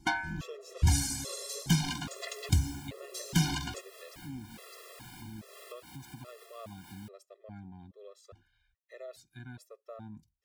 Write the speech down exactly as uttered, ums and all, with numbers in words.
Tulossa eräs, eräs tota,